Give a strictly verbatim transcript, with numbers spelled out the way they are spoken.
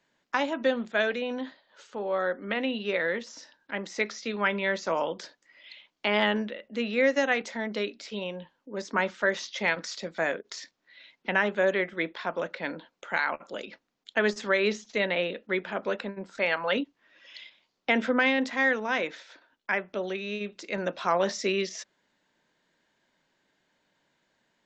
I have been voting for many years. I'm sixty-one years old, and the year that I turned eighteen was my first chance to vote, and I voted Republican proudly. I was raised in a Republican family, and for my entire life, I've believed in the policies